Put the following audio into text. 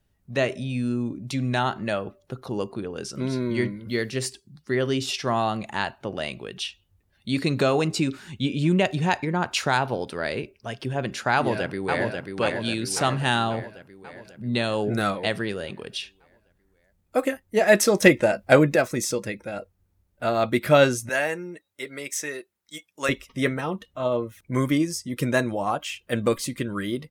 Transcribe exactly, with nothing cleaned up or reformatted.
that you do not know the colloquialisms. Mm. You're you're just really strong at the language. You can go into you you ne- you have you're not traveled, right? Like you haven't traveled yeah. everywhere, traveled everywhere, but you everywhere, somehow everywhere, know no. every language. Okay, yeah, I'd still take that. I would definitely still take that, uh, because then it makes it like the amount of movies you can then watch and books you can read